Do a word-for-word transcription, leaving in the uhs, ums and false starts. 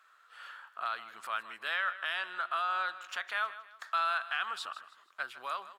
Uh, you can find me there, and uh, check out uh, Amazon as well.